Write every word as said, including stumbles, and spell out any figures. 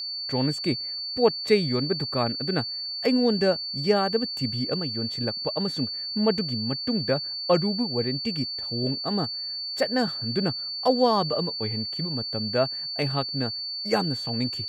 ꯏꯂꯦꯛꯇ꯭ꯔꯣꯅꯤꯛꯁꯀꯤ ꯄꯣꯠ-ꯆꯩ ꯌꯣꯟꯕ ꯗꯨꯀꯥꯟ ꯑꯗꯨꯅ ꯑꯩꯉꯣꯟꯗ ꯌꯥꯗꯕ ꯇꯤ. ꯚꯤ. ꯑꯃ ꯌꯣꯟꯁꯤꯜꯂꯛꯄ ꯑꯃꯁꯨꯡ ꯃꯗꯨꯒꯤ ꯃꯇꯨꯡꯗ ꯑꯔꯨꯕ ꯋꯥꯔꯦꯟꯇꯤꯒꯤ ꯊꯧꯑꯣꯡ ꯑꯃ ꯆꯠꯅꯍꯟꯗꯨꯅ ꯑꯋꯥꯕ ꯑꯃ ꯑꯣꯏꯍꯟꯈꯤꯕ ꯃꯇꯝꯗ ꯑꯩꯍꯥꯛꯅ ꯌꯥꯝꯅ ꯁꯥꯎꯅꯤꯡꯈꯤ ꯫